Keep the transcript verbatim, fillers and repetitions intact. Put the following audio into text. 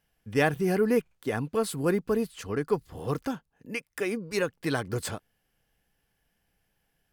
विद्यार्थीहरूले क्याम्पस वरिपरि छोडेको फोहोर त निकै विरक्तिलाग्दो छ।